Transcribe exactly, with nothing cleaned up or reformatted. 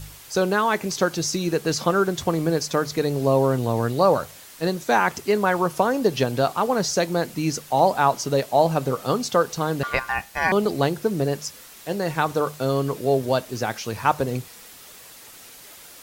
So now I can start to see that this one hundred twenty minutes starts getting lower and lower and lower. And in fact, in my refined agenda, I want to segment these all out so they all have their own start time, they have their own length of minutes, and they have their own, well, what is actually happening.